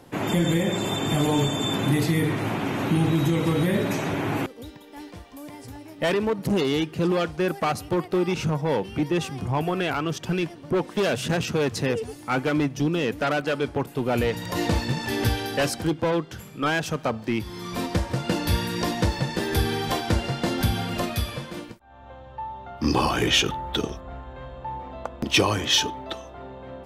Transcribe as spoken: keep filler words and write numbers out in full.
খেলবে এবং দেশের মুখ উজ্জ্বল করবে। এরই মধ্যে এই খেলোয়াড়দের পাসপোর্ট তৈরি সহ বিদেশ ভ্রমণে আনুষ্ঠানিক প্রক্রিয়া শেষ হয়েছে। আগামী জুনে তারা যাবে পর্তুগালে। ডেস্ক রিপোর্ট, নয়া শতাব্দী। ভয় সত্য, জয় সত্য।